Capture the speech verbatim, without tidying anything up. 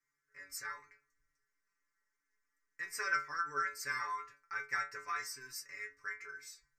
and sound. Inside of hardware and sound, I've got devices and printers.